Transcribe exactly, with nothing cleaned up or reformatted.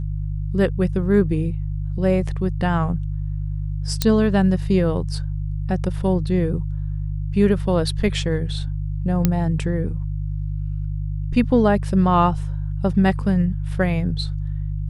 lit with a ruby, lathed with down, stiller than the fields, at the full dew, beautiful as pictures no man drew. People like the moth of Mechlin frames,